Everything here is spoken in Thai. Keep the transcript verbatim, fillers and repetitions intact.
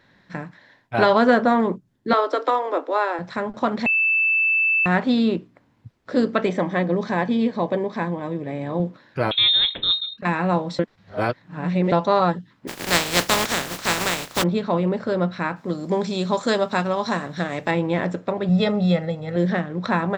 ค่ะเราก็ครับจะต้องเราจะต้องแบบว่าทั้งคอนแทคลูกค้าที่คือปฏิสัมพันธ์กับลูกค้าที่เขาเป็นลูกค้าของเราอยู่แล้วครับลูกค้าเราใช่ไหมครับคะให้แล้วก็ไหนจะต้องหาลูกค้าใหม่คนที่เขายังไม่เคยมาพักหรือบางทีเขาเคยมาพักแล้วก็ห่างหายไปอย่างเงี้ยอาจจะต้องไปเยี่ยมเยียนอะไรอย่างเงี้ยหรือหาลูกค้าใหม่